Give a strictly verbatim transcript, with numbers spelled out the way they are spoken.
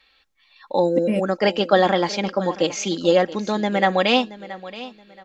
O u- uno cree que con las relaciones como que sí, llegué al punto donde me enamoré